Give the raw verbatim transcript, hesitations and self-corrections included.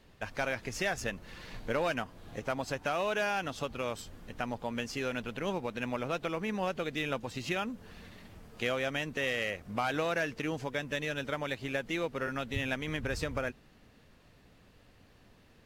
las cargas que se hacen. Pero bueno, estamos a esta hora, nosotros estamos convencidos de nuestro triunfo porque tenemos los datos, los mismos datos que tiene la oposición, que obviamente valora el triunfo que han tenido en el tramo legislativo, pero no tienen la misma impresión para el...